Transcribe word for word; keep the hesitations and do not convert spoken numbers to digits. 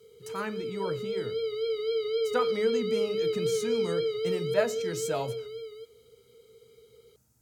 time that you are here. Stop merely being a consumer and invest yourself.